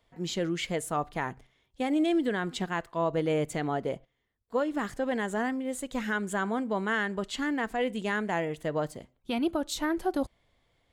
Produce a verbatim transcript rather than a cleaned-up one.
میشه روش حساب کرد. یعنی نمیدونم چقدر قابل اعتماده. گاهی وقتا به نظرم میرسه که همزمان با من با چند نفر دیگه هم در ارتباطه. یعنی با چند تا دختر؟